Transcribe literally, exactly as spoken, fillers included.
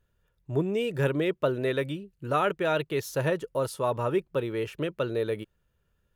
मुन्नी घर में पलने लगी, लाड प्यार के सहज और स्वाभाविक परिवेश में पलने लगी